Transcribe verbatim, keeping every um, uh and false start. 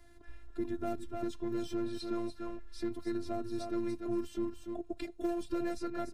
Candidatos para as convenções estão, sendo realizados estão em curso. O que consta nessa carta